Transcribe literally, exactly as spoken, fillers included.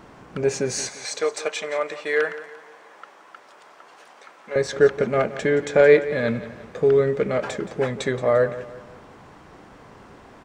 This is still touching onto here. Nice grip but not too tight, and pulling but not too pulling too hard.